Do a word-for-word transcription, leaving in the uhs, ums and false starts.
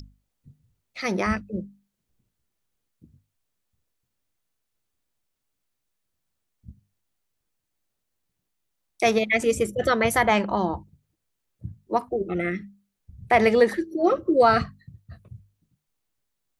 หายากอยู่แต่เยนาซิสซิสก็จะไม่แสดงออกว่ากลัวนะแต่ลึกๆคือกลัวกลัว